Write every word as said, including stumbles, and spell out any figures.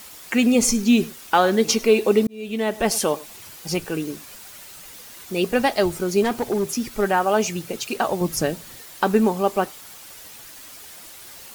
Klidně si jdi, ale nečekej ode mě jediné peso, řekl jí. Nejprve Eufrozina po ulicích prodávala žvíkačky a ovoce, aby mohla platit.